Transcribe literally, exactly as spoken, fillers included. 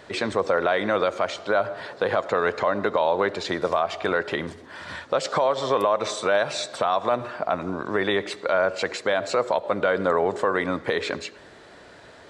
With their line or their fistula, they have to return to Galway to see the vascular team. This causes a lot of stress travelling, and really uh, it's expensive up and down the road for renal patients.